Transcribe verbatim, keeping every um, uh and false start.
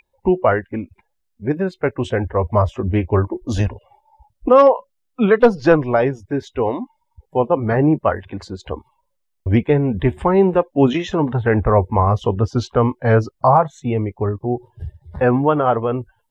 two particle with respect to center of mass should be equal to zero. Now, let us generalize this term for the many particle system. We can define the position of the center of mass of the system as R C M equal to M one R one